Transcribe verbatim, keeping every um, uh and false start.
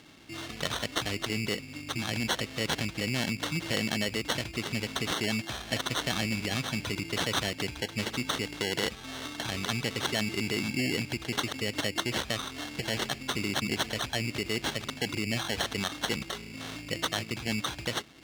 Der Blinde. Zum einen steckt der Transgender im Computer in einer wirtschaftlichen Rezession, als es vor einem Jahr von politischer Seite prognostiziert wurde. Ein anderes Land in der E U entwickelt sich derzeit so stark, bereits abzulesen ist, dass einige Wirtschaftsprobleme hausgemacht sind. Der zweite Grund, dass